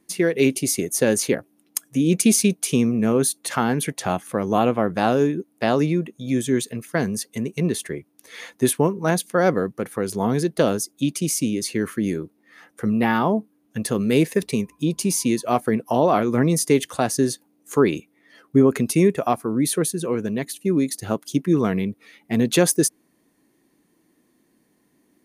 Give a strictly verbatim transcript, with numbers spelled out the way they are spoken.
here at A T C. It says here, the E T C team knows times are tough for a lot of our value, valued users and friends in the industry. This won't last forever, but for as long as it does, E T C is here for you. From now until May fifteenth, E T C is offering all our Learning Stage classes free. We will continue to offer resources over the next few weeks to help keep you learning and adjust this